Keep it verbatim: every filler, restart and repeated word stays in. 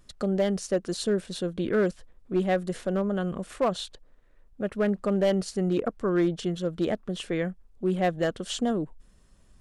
condensed at the surface of the Earth, we have the phenomenon of frost, but when condensed in the upper regions of the atmosphere, we have that of snow.